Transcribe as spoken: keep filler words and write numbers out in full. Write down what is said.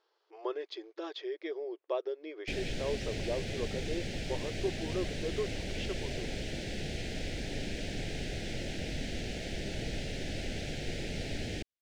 મને ચિંતા છે કે હું ઉત્પાદનની વિશેષતાઓ સમજાવતી વખતે મહત્વપૂર્ણ વિગતો ચૂકી શકું છું.